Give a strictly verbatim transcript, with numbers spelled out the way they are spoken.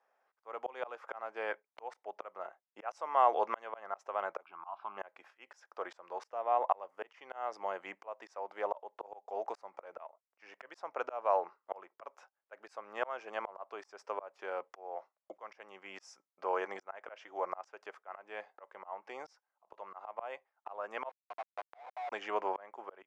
ktoré boli ale v Kanade dosť potrebné. Ja som mal odmeňovanie nastavené tak, že mal som nejaký fix, ktorý som dostával, ale väčšina z mojej výplaty sa odvíjala od toho, koľko som predal. Čiže keby som predával holý prd, tak by som nielenže nemal na to ísť cestovať po ukončení víz do jedných z najkrajších hôr na svete v Kanade, Rocky Mountains, a potom na Havaj, ale nemal život vo Vancouveri,